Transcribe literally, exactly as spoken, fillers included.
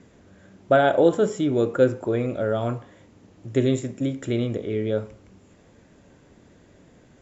but I also see workers going around diligently cleaning the area